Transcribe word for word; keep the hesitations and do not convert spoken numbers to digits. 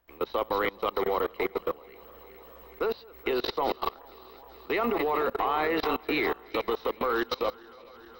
the submarine's underwater capability. This is sonar, the underwater eyes and ears of the submerged submarine.